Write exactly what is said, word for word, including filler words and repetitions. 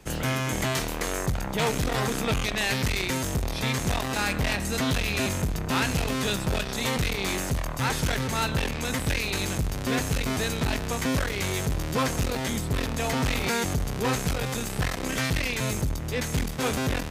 Your girl was looking at me, she felt like gasoline. I know just what she needs, I stretch my limousine. Best things in life for free, what could you spend on me? What good the sex machine? If you forget